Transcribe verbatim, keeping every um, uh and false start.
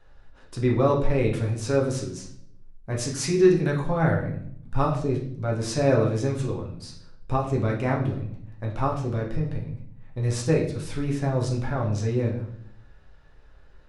to be well paid for his services, and succeeded in acquiring, partly by the sale of his influence, partly by gambling, and partly by pimping, an estate of three thousand pounds a year.